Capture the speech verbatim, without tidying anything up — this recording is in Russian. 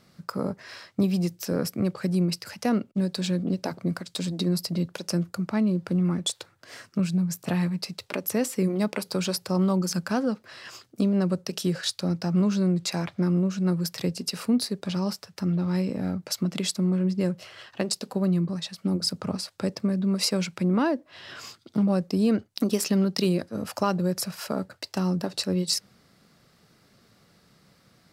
не видит необходимости. Хотя, ну, это уже не так. Мне кажется, уже девяносто девять процентов компаний понимают, что нужно выстраивать эти процессы. И у меня просто уже стало много заказов именно вот таких, что там нужен эйч ар, нам нужно выстроить эти функции, пожалуйста, там давай посмотри, что мы можем сделать. Раньше такого не было, сейчас много запросов. Поэтому, я думаю, все уже понимают. Вот. И если внутри вкладывается в капитал, да, в человеческий,